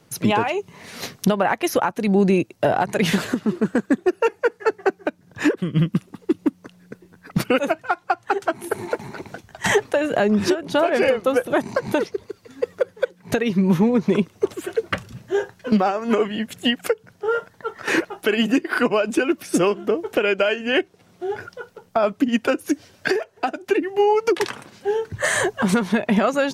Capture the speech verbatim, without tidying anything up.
spýtať. Jaj? Dobre, aké sú atribúdy... Uh, atribúdy... to je... Čo? Čo? To, to, to, to, tribúny. Mám nový vtip. Príde chovateľ psov do predajne a pýta si atribúdu. Jozef,